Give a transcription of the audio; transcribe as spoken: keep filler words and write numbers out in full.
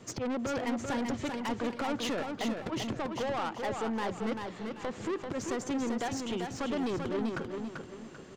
sustainable and scientific agriculture and pushed for Goa as a magnet for food processing industry for the neighboring country.